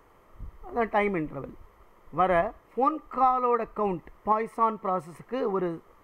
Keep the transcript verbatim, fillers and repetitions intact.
அதான் time interval. வர phone காலோட கவுண்ட் பாய்சான் ப்ராசஸுக்கு ஒரு